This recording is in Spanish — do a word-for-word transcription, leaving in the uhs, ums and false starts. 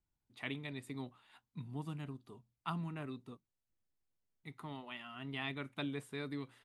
Sharingan es así como modo Naruto. Amo Naruto. Es como, bueno, ya corta el deseo, tipo,